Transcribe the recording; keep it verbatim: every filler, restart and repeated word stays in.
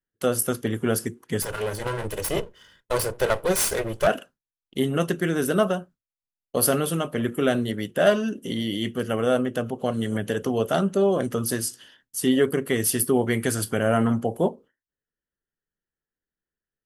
todas estas películas que, que se relacionan entre sí. O sea, te la puedes evitar y no te pierdes de nada. O sea, no es una película ni vital y, y, pues la verdad a mí tampoco ni me entretuvo tanto. Entonces, sí, yo creo que sí estuvo bien que se esperaran un poco.